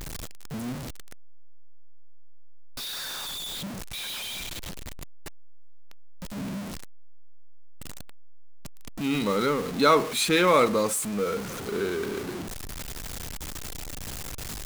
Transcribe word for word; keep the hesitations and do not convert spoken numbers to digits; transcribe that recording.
Hmm, öyle mi? Ya şey vardı aslında. Ee,